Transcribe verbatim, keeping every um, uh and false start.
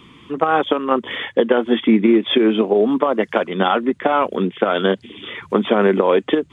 war, sondern äh, dass sich die Diözese Rom war, der Kardinalvikar und seine und seine Leute